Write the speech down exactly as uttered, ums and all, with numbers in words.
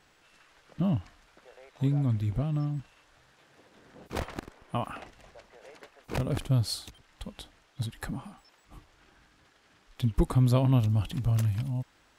Oh. Ing und Ibana. Aua. Da läuft was. Tot. Also die Kamera. Den Book haben sie auch noch, dann macht Ibana hier auch.